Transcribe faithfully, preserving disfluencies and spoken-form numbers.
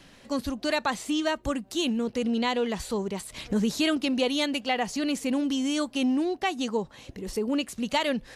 Constructora pasiva, ¿por qué no terminaron las obras? Nos dijeron que enviarían declaraciones en un video que nunca llegó, pero según explicaron,